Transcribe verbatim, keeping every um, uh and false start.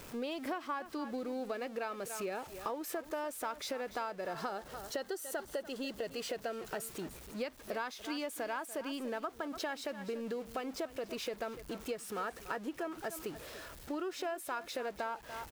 मेघहातुबुरु वनग्रामस्य औसत साक्षरतादरः चतुस्सप्ततिः प्रतिशतम् अस्ति, यत् राष्ट्रिय सरासरी नवपञ्चाशत् बिन्दु पञ्च प्रतिशतम् इत्यस्मात् अधिकम् अस्ति। पुरुष साक्षरता